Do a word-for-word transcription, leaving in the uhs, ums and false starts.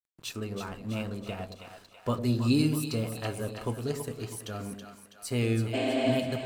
actually like nearly dead, but they used it as a publicity stunt to make the